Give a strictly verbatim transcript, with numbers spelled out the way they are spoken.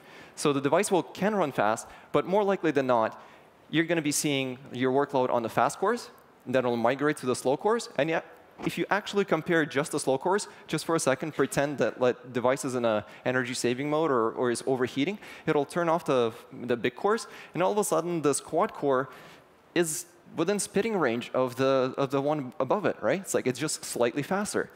So the device will can run fast, but more likely than not, you're going to be seeing your workload on the fast cores, and then it'll migrate to the slow cores. And yet, if you actually compare just the slow cores, just for a second, pretend that let device is in a energy saving mode or, or is overheating, it'll turn off the, the big cores, and all of a sudden, this quad core is within spitting range of the, of the one above it, right? It's like it's just slightly faster.